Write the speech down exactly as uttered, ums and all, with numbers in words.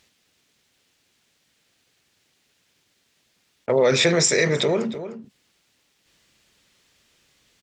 هو الفيلم س- ايه بتقول؟